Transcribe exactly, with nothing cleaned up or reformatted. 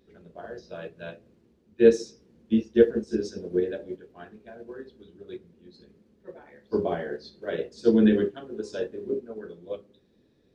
on the buyer side that this these differences in the way that we define the categories was really confusing for buyers. For buyers, right? So when they would come to the site, they wouldn't know where to look